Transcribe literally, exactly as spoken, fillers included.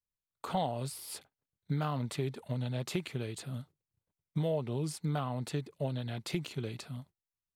casts mounted on an articulator, models mounted on an articulator.